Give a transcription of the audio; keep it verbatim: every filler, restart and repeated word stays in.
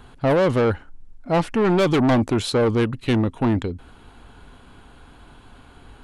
However, after another month or so they became acquainted.